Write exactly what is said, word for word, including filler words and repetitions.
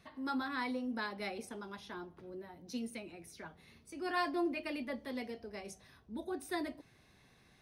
mamahaling bagay sa mga shampoo na ginseng extract. Siguradong dekalidad talaga to guys. Bukod sa nag